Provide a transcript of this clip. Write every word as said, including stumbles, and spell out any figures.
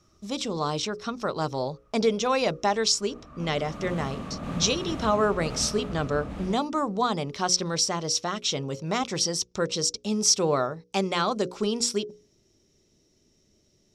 Visualize your comfort level and enjoy a better sleep night after night. J D Power ranks Sleep Number number one in customer satisfaction with mattresses purchased in-store. And now the Queen Sleep